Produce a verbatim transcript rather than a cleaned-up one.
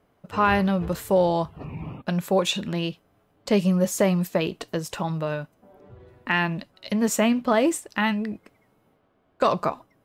Pioneer before, unfortunately, taking the same fate as Tombo, and in the same place, and got got.